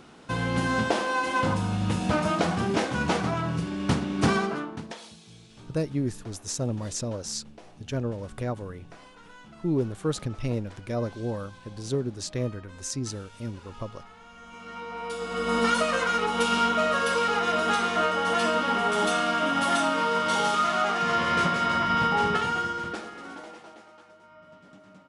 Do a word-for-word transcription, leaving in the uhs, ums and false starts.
But that youth was the son of Marcellus, the general of cavalry, who in the first campaign of the Gallic War had deserted the standard of the Caesar and the Republic.